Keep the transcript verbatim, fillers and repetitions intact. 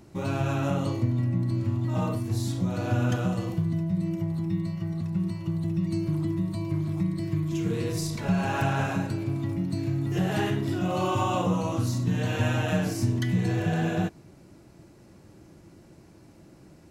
Well, of the swell drifts back, then closeness again.